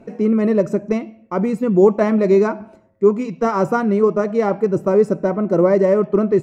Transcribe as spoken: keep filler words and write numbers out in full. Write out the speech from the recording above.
तीन महीने लग सकते हैं। अभी इसमें बहुत टाइम लगेगा क्योंकि इतना आसान नहीं होता कि आपके दस्तावेज सत्यापन करवाए जाए और तुरंत